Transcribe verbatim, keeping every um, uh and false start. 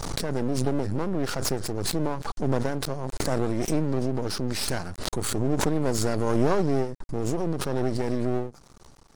که به میز مهمان روی خط ارتباطی ما اومدن تا درباره این موضوع باشون بیشتر گفتگو بکنیم و زوایای موضوع مطالبه گری رو